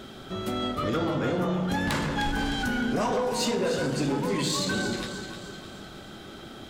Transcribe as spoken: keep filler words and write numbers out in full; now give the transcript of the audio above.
没用吗？没用吗？然后我现在是这个律师。